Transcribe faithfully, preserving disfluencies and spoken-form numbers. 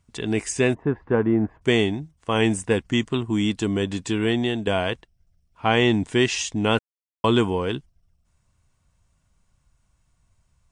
An extensive study in Spain finds that people who eat a Mediterranean diet high in fish, nuts, olive oil